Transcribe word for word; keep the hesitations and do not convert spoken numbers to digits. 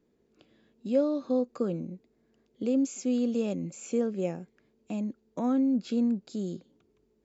Yeo Hoe Koon Lim Swee Lian Sylvia and Oon Jin Gee